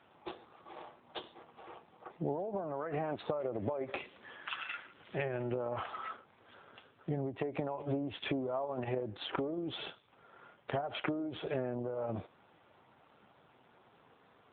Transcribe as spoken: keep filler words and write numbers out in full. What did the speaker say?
We're over on the right-hand side of the bike, and uh, I'm going to be taking out these two Allen head screws, cap screws, and uh,